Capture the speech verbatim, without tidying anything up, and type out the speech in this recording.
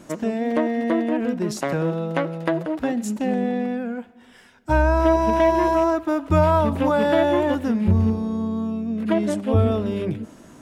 There they stop and stare up above where the moon is whirling.